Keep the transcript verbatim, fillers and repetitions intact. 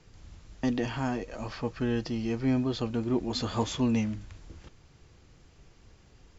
At the height of popularity every member of the group was A household name